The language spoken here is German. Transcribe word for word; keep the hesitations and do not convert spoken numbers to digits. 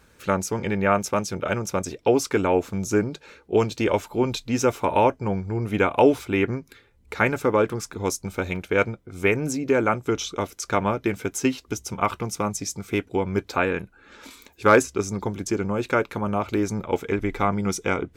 Pflanzungen in den Jahren zwanzig und einundzwanzig ausgelaufen sind und die aufgrund dieser Verordnung nun wieder aufleben, keine Verwaltungskosten verhängt werden, wenn sie der Landwirtschaftskammer den Verzicht bis zum achtundzwanzigsten Februar mitteilen. Ich weiß, das ist eine komplizierte Neuigkeit, kann man nachlesen auf l w k Bindestrich r l